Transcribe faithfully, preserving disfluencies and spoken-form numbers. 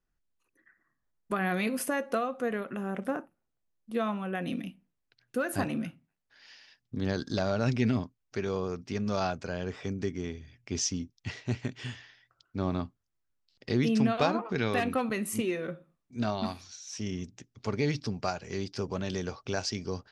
Bueno, a mí me gusta de todo, pero la verdad, yo amo el anime. ¿Tú ves Ah, anime? mira, la verdad que no, pero tiendo a atraer gente que, que sí. No, no. He Y visto un par, no te pero han n- n- convencido. no, sí, t- porque he visto un par. He visto ponerle los clásicos.